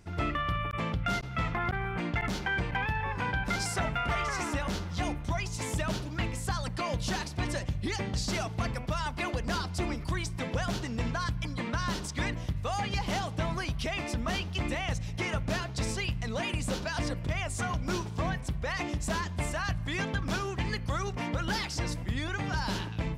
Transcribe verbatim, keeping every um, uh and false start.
So brace yourself, yo, brace yourself. We'll make a solid gold track, spin to hit the shelf like a bomb going off to increase the wealth and the knot in your mind. It's good for your health, only came to make you dance. Get up out your seat and ladies about your pants. So move front to back, side to side, feel the mood and the groove. Relax, just feel the vibe.